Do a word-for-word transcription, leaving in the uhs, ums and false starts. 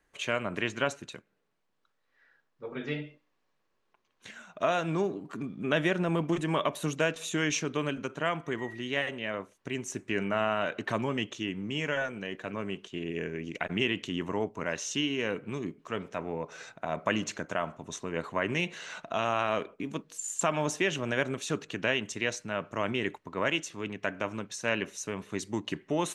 Чан. Андрей, здравствуйте. Добрый день. А, ну, наверное, мы будем обсуждать все еще Дональда Трампа, его влияние, в принципе, на экономики мира, на экономики Америки, Европы, России, ну и, кроме того, а, политика Трампа в условиях войны. А, И вот с самого свежего, наверное, все-таки, да, интересно про Америку поговорить. Вы не так давно писали в своем Фейсбуке пост